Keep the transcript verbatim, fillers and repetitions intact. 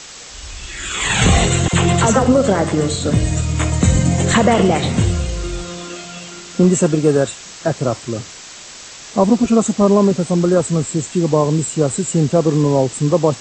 Azadlıq Radiosu. Xəbərlər. İndi isə bir qədər ətraflı. Avropa Şurası Parlament Assambleyasının seçki qabağı missiyası sentyabrın on altısında